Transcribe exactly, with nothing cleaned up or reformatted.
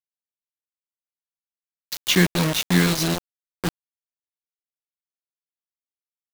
Cheers and cheers.